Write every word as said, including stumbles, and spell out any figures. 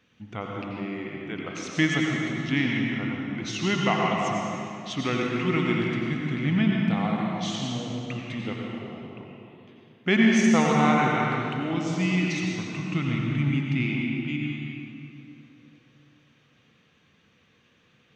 Delle, della spesa chetogenica, le sue basi sulla lettura delle etichette alimentari sono tutti d'accordo. Per instaurare la chetosi, soprattutto nei primi tempi,